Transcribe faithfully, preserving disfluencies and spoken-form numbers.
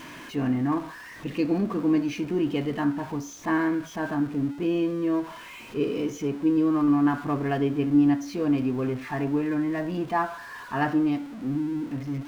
no? Perché comunque, come dici tu, richiede tanta costanza, tanto impegno, e se quindi uno non ha proprio la determinazione di voler fare quello nella vita, alla fine mh,